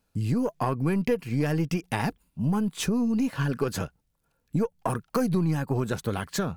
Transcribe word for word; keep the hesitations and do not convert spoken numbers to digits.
यो augmented reality app मन छुने खालको छ। यो अर्कै दुनियाँको हो जस्तो लाग्छ।